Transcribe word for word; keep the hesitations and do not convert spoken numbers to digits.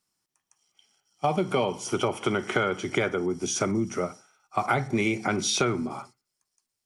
Other gods that often occur together with the Samudra are Agni and Soma.